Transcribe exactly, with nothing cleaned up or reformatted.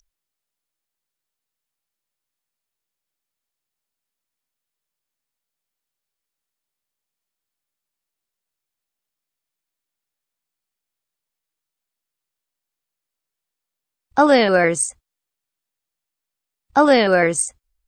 Allures, allures.